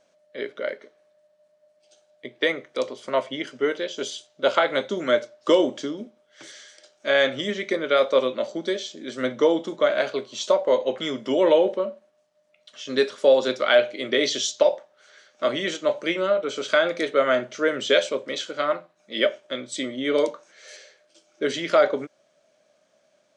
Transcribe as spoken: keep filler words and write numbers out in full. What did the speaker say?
Even kijken. Ik denk dat het vanaf hier gebeurd is. Dus daar ga ik naartoe met go to. En hier zie ik inderdaad dat het nog goed is. Dus met go to kan je eigenlijk je stappen opnieuw doorlopen. Dus in dit geval zitten we eigenlijk in deze stap. Nou, hier is het nog prima. Dus waarschijnlijk is bij mijn trim zes wat misgegaan. Ja, en dat zien we hier ook. Dus hier ga ik op